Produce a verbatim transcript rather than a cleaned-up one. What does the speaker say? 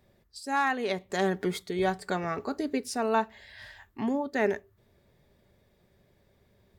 Sääli, että en pysty jatkamaan kotipizzalla. Muuten